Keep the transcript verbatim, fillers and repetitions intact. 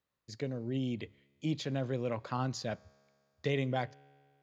He's going to read each and every little concept dating back